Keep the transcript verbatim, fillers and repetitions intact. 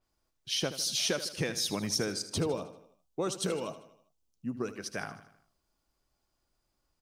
chef's chef's kiss when he says, Tua, where's Tua? You break us down.